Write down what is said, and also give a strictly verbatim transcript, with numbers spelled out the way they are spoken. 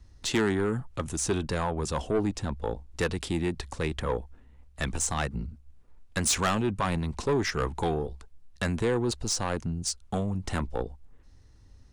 interior of the citadel was a holy temple dedicated to Cleito and Poseidon, and surrounded by an enclosure of gold, and there was Poseidon's own temple.